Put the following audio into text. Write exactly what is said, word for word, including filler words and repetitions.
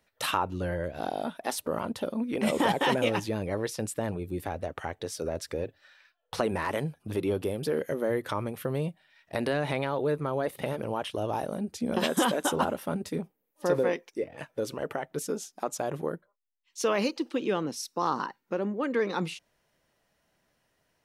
toddler uh, Esperanto, you know, back when yeah. I was young. Ever since then, we've, we've had that practice, so that's good. Play Madden. Video games are, are very calming for me. And uh, hang out with my wife, Pam, and watch Love Island. You know, that's that's a lot of fun, too. Perfect. So the, yeah, those are my practices outside of work. So I hate to put you on the spot, but I'm wondering, I'm